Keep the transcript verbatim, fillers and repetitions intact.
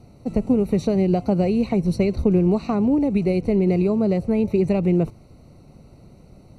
تكون في الشأن القضائي، حيث سيدخل المحامون بداية من اليوم الاثنين في إضراب مفتوح